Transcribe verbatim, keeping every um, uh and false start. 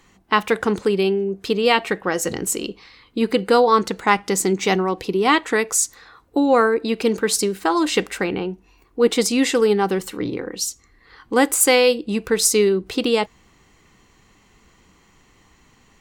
After completing pediatric residency, you could go on to practice in general pediatrics, or you can pursue fellowship training, which is usually another three years. Let's say you pursue pediatric